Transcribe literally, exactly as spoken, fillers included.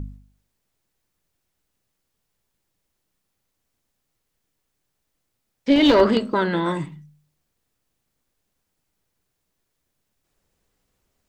Sí, lógico, no.